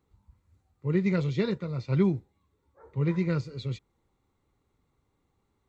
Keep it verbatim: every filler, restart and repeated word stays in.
Política social está en la salud. Políticas sociales.